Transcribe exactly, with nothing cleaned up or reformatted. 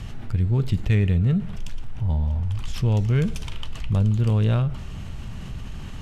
그리고 디테일에는 어, 수업을 만들어야